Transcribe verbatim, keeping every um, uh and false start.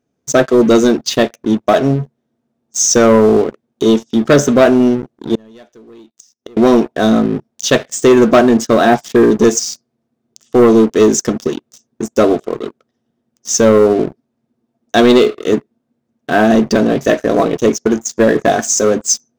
cycle doesn't check the button. So if you press the button, you know, you have to wait. It won't um, check the state of the button until after this for loop is complete, this double for loop. So, I mean, it, it I don't know exactly how long it takes, but it's very fast, so it's